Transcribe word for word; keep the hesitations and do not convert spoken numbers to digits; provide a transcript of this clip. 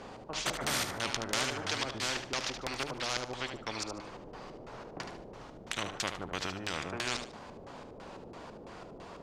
Herr Pagan, ich glaube, die kommen von daher, wo wir gekommen sind. Oh, fuck, eine Batterie, oder? Ja.